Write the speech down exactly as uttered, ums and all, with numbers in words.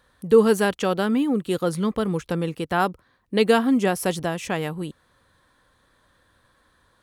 دو ہزار چودہ میں ان کی غزلوں پر مشتمل کتاب نگاہن جا سجدہ شائع ہوئی ۔